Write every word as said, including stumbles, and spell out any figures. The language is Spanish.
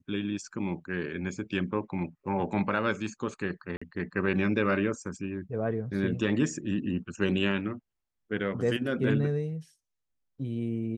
playlists como que en ese tiempo, como, como comprabas discos que, que, que, que venían de varios así de varios, en el sí. tianguis y, y pues venía, ¿no? Pero pues Dead sí, la- el- Kennedys y